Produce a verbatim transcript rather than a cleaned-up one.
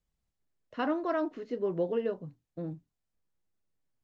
다른 거랑 굳이 뭘 먹으려고. 응.